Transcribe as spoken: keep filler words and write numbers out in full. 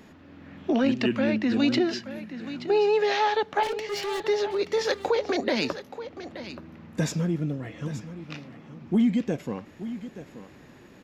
Late to practice. We just, we ain't even had a practice yet. This is this equipment day. That's not even the right helmet. Where you get that from? Where you get that from?